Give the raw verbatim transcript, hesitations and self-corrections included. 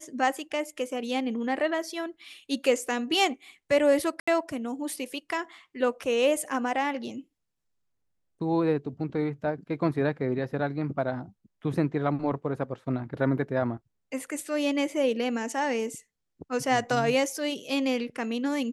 básicas que se harían en una relación y que están bien, pero eso creo que no justifica lo que es amar a alguien. Tú, desde tu punto de vista, ¿qué consideras que debería ser alguien para tú sentir el amor por esa persona que realmente te ama? Es que estoy en ese dilema, ¿sabes? O sea, Ujú. todavía estoy en el camino de